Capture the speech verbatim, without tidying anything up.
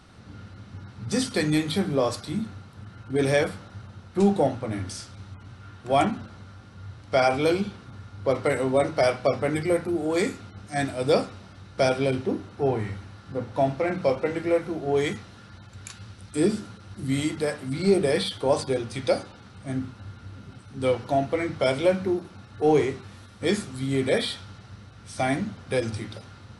This tangential velocity will have two components. One parallel, one perpendicular to O A and other parallel to O A. The component perpendicular to O A is V, V A dash cos del theta, and the component parallel to O A is V A dash sin del theta.